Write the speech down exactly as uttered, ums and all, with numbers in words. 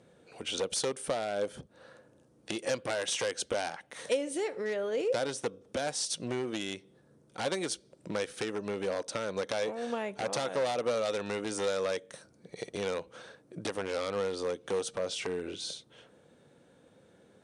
which is episode five, The Empire Strikes Back. Is it really? That is the best movie. I think it's my favorite movie of all time. Like I, oh my God. I talk a lot about other movies that I like, you know, different genres like Ghostbusters,